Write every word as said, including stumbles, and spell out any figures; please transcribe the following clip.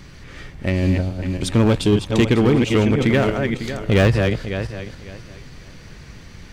And uh, I'm just going to let you take it away and show them what you got. Hey guys, hey guys, hey guys, hey guys.